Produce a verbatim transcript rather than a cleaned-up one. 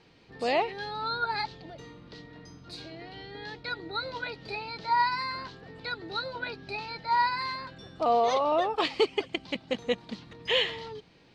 Where? To, to the movie theater. The movie theater. Oh.